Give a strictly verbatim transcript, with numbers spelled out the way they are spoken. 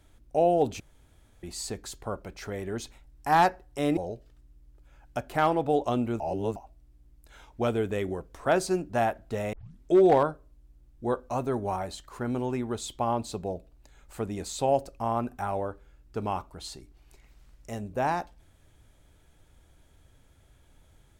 all January sixth perpetrators at any level accountable under all of law, whether they were present that day or were otherwise criminally responsible for the assault on our democracy. And that